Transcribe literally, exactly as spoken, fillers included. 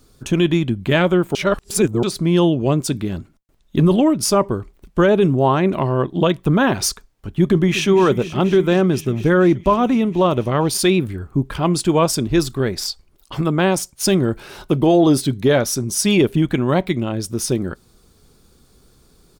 opportunity to gather for this meal once again. In the Lord's Supper, the bread and wine are like the mask, but you can be sure that under them is the very body and blood of our Savior who comes to us in His grace. On The Masked Singer, the goal is to guess and see if you can recognize the singer.